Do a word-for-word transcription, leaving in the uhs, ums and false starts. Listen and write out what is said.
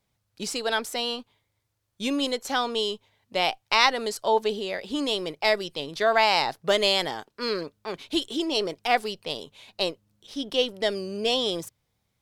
You see what I'm saying? You mean to tell me that Adam is over here, he naming everything, giraffe, banana, mm, mm. He, he naming everything. And he gave them names.